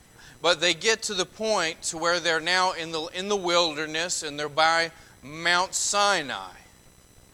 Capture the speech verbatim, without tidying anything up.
But they get to the point to where they're now in the in the wilderness, and they're by Mount Sinai.